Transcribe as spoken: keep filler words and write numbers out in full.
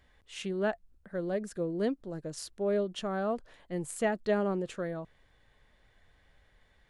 She let her legs go limp like a spoiled child and sat down on the trail.